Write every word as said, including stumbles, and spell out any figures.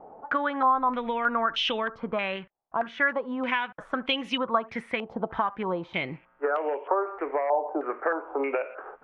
going on on the Lower North Shore today. I'm sure that you have some things you would like to say to the population. Yeah, well, first of all, to the person that